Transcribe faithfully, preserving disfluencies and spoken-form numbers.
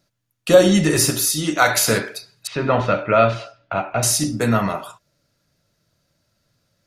Caïd Essebsi accepte, cédant sa place à Hassib Ben Ammar.